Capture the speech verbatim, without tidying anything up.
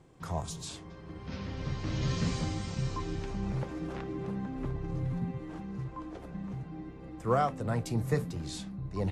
Costs. Throughout the nineteen fifties,